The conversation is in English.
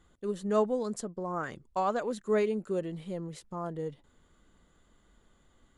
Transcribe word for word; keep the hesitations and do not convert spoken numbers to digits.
It was noble and sublime. All that was great and good in him responded.